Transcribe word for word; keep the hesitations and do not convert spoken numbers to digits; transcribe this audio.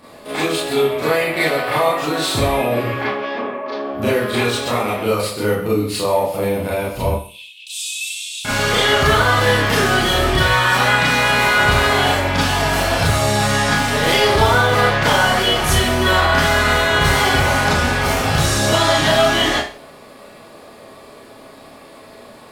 Just to bring in a country song. They're just trying to dust their boots off and have fun. They're running through the night. They wanna party tonight. Well,